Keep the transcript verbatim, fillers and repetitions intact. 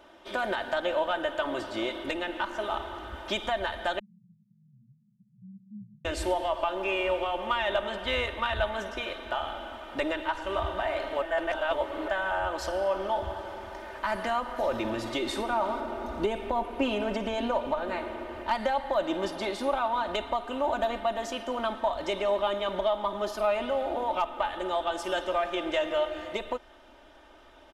Kita nak tarik orang datang masjid dengan akhlak. Kita nak tarik dengan suara panggil orang, mailah masjid, mailah masjid. Tak. Dengan akhlak baik, orang nak datang seronok. Ada apa di masjid surau? Depa pi nu jadi elok barangai. Ada apa di masjid surau? Depa keluar daripada situ nampak jadi orang yang beramah mesra elok, rapat dengan orang silaturahim jaga. Depa